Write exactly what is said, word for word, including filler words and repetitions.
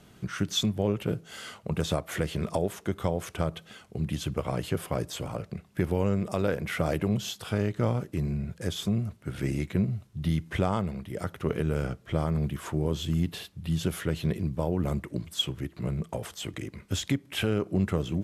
schützen wollte und deshalb Flächen aufgekauft hat, um diese Bereiche freizuhalten. Wir wollen alle Entscheidungsträger in Essen bewegen, die Planung, die aktuelle Planung, die vorsieht, diese Flächen in Bauland umzuwidmen, aufzugeben. Es gibt äh, Untersuchungen,